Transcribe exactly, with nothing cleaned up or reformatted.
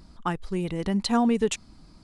I pleaded, and tell me the truth.